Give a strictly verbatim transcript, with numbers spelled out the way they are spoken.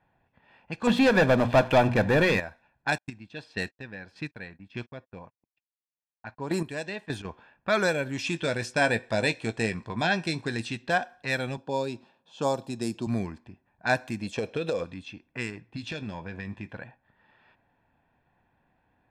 E così avevano fatto anche a Berea, Atti diciassette, versi tredici e quattordici. A Corinto e ad Efeso Paolo era riuscito a restare parecchio tempo, ma anche in quelle città erano poi sorti dei tumulti, Atti diciotto, dodici e diciannove, ventitré.